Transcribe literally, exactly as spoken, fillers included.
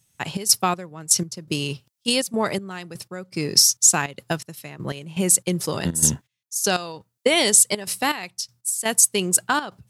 his father wants him to be. He is more in line with Roku's side of the family and his influence. Mm-hmm. So this, in effect, sets things up